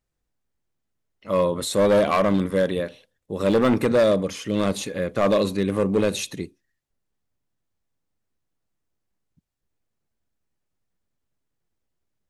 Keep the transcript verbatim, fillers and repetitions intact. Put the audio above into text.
اه بس هو جاي اعاره من فياريال، وغالبا كده برشلونه هتش... آه، بتاع ده، قصدي ليفربول هتشتريه.